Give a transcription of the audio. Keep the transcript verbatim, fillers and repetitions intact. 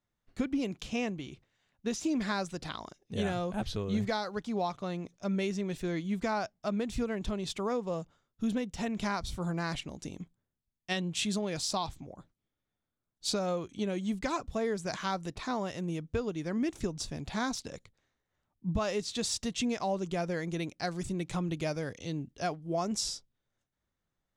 could be and can be. This team has the talent. Yeah, you know, absolutely. You've got Ricky Walkling, amazing midfielder. You've got a midfielder in Toni Starova, who's made ten caps for her national team, and she's only a sophomore. So, you know, you've got players that have the talent and the ability. Their midfield's fantastic, but it's just stitching it all together and getting everything to come together in at once.